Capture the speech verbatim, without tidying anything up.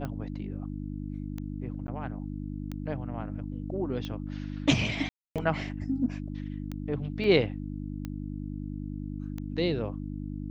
No es un vestido. Es una mano. No es una mano, es un culo eso. Una... Es un pie. Dedo.